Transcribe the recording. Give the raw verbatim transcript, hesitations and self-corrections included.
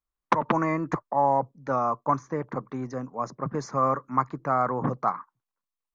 Proponent of the concept of design was Professor Makitaro Hotta.